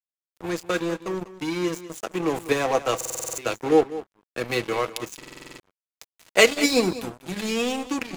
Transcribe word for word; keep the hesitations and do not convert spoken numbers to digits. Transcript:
Uma historinha tão besta, sabe, novela da, da Globo? É melhor que esse. É lindo, lindo, lindo.